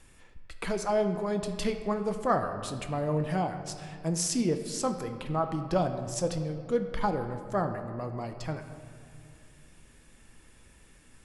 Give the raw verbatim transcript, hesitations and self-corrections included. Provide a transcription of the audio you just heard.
Because I am going to take one of the farms into my own hands and see if something cannot be done in setting a good pattern of farming among my tenants.